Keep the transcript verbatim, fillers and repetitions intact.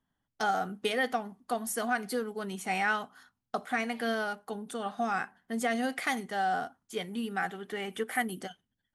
呃别的东公司的话，你就如果你想要 apply 那个工作的话，人家就会看你的简历嘛，对不对？就看你的